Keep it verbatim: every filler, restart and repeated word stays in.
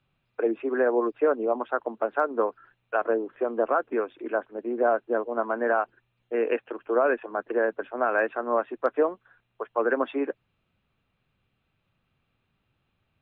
previsible evolución y vamos acompasando la reducción de ratios y las medidas de alguna manera eh, estructurales en materia de personal a esa nueva situación, pues podremos ir